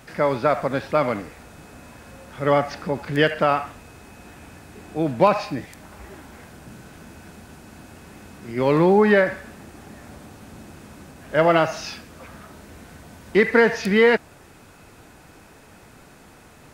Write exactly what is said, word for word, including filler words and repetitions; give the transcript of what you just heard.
kao zapadnoj Slavoniji, hrvatskog ljeta u Bosni i Oluje, evo nas i pred svijet